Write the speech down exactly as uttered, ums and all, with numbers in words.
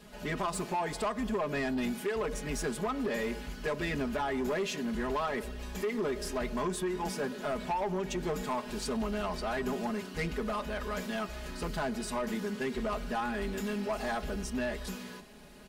The Apostle Paul, he's talking to a man named Felix, and he says, one day there'll be an evaluation of your life. Felix, like most people, said, uh, Paul, won't you go talk to someone else? I don't want to think about that right now. Sometimes it's hard to even think about dying and then what happens next.